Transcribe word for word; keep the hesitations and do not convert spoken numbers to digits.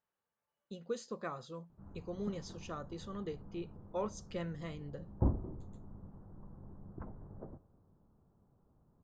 In questo caso, i comuni associati sono detti "Ortsgemeinde".